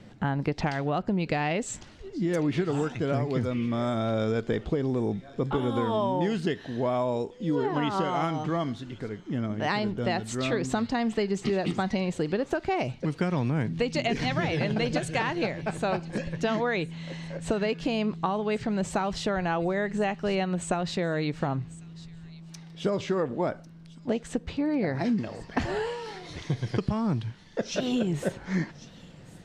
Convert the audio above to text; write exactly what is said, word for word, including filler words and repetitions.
on guitar. Welcome, you guys. Yeah, we should have worked it out with them uh, that they played a little, a bit oh. of their music while you were, when he said on drums, you could have, you know, you I, done that's the true. Sometimes they just do that spontaneously, but it's okay. We've got all night. They ju- and, and right, and they just got here, so don't worry. So they came all the way from the South Shore. Now, where exactly on the South Shore are you from? South Shore of what? Lake Superior. I know that. The pond. Jeez.